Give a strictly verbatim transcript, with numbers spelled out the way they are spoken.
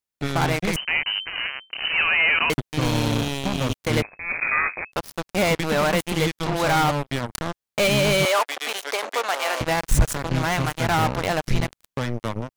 mm-hmm. fare delle due ore di lettura e occupi il tempo in maniera diversa, secondo me, in maniera poi alla fine